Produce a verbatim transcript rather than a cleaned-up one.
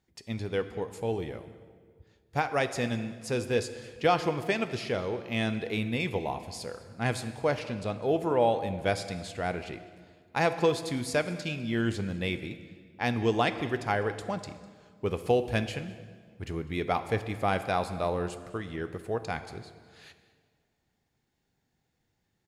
into their portfolio. Pat writes in and says this, Joshua, I'm a fan of the show and a naval officer. I have some questions on overall investing strategy. I have close to seventeen years in the Navy and will likely retire at twenty with a full pension, which would be about fifty-five thousand dollars per year before taxes,